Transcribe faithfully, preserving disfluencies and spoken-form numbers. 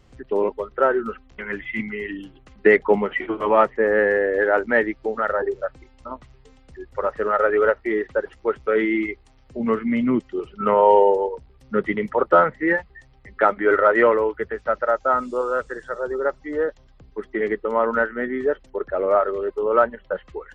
de todo lo contrario, nos ponían el símil de como si uno va a hacer al médico una radiografía, ¿no? Por hacer una radiografía y estar expuesto ahí unos minutos no, no tiene importancia. En cambio, el radiólogo que te está tratando de hacer esa radiografía, pues tiene que tomar unas medidas porque a lo largo de todo el año está expuesto.